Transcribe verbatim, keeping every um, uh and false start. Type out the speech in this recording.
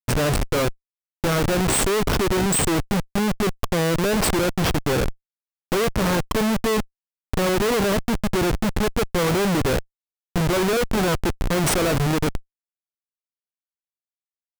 دست داد. گردن سرخ شده این صوتی بود که کامل صورتش رو گرفت. آیا تحکم میکرد قاعده رفتی که گرفتی طبق قانون بوده. انگار یادتون رفته پنج سال از